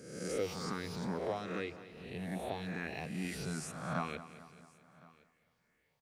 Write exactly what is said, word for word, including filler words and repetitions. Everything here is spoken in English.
Science more broadly, you can find that at uses dot